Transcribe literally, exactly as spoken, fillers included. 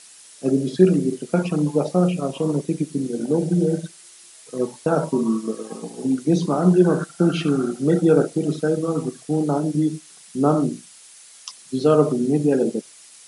ادي بيصير البيوتريفاكشن مبيحصلش عشان نتيجة ان اللوبيات بتاعت الجسم عندي ما بتكونش ميديا بكتيريا سايبر، بتكون عندي نون ديزيربل ميديا للبكتيريا.